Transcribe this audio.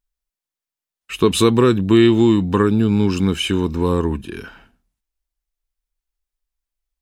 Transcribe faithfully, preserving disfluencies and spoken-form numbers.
Чтобы собрать боевую броню, нужно всего два орудия.